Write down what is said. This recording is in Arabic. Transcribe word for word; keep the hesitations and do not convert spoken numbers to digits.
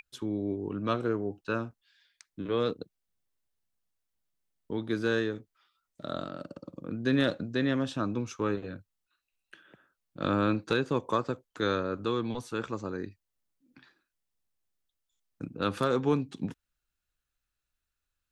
والمغرب وبتاع، اللي هو والجزائر. آه، الدنيا الدنيا ماشية عندهم شوية يعني. آه، انت ايه توقعاتك؟ آه، الدوري المصري يخلص على ايه؟ آه، فرق بونت.